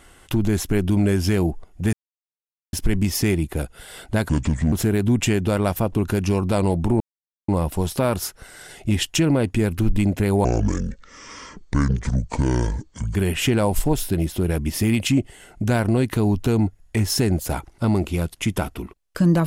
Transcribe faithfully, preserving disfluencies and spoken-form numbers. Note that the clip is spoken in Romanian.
tu despre Dumnezeu, despre biserică. Dacă nu se reduce doar la faptul că Giordano Bruno a fost ars, ești cel mai pierdut dintre oameni. Pentru că greșeli au fost în istoria bisericii, dar noi căutăm esența. Am încheiat citatul. Când a